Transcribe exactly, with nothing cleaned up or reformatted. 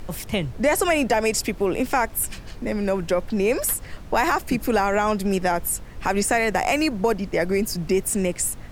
of ten. There are so many damaged people. In fact, let me not drop names, but I have people around me that have decided that anybody they are going to date next,